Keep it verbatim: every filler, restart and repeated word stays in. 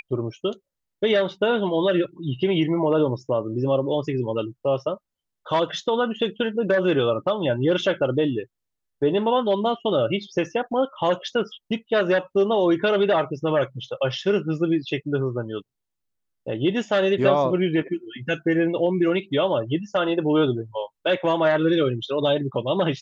durmuştu. Ve yanlış hatırlamıyorsam onlar iki bin yirmi model olması lazım. Bizim araba on sekiz model tutarsan. Kalkışta onlar bir sürekli gaz veriyorlar, tamam mı? Yani yarışacaklar belli. Benim babam da ondan sonra hiç ses yapmadı. Kalkışta dip gaz yaptığında o ilk arabayı da arkasına bırakmıştı. Aşırı hızlı bir şekilde hızlanıyordu. Yani yedi saniyede falan Ya sıfır yüz yapıyordu. İnternet verilerinde on bir on iki diyor ama yedi saniyede buluyordu benim babam. Belki babam ayarlarıyla oynamışlar. O da ayrı bir konu ama işte